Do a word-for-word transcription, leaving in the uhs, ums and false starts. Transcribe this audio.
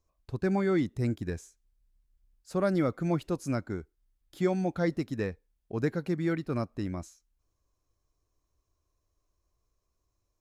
とても良い天気です。空には雲一つなく、気温も快適でお出かけ日和となっています。